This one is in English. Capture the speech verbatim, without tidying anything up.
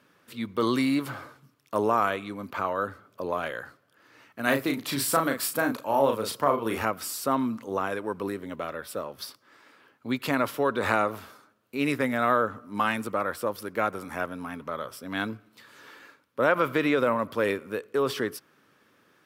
If you believe a lie, you empower a liar. And I think to some extent, all of us probably have some lie that we're believing about ourselves. We can't afford to have anything in our minds about ourselves that God doesn't have in mind about us. Amen? But I have a video that I want to play that illustrates